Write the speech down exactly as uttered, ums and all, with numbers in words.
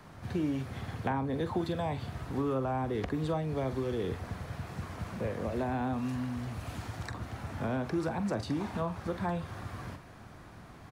thì làm những cái khu thế này vừa là để kinh doanh và vừa để để gọi là uh, thư giãn giải trí, nó rất hay.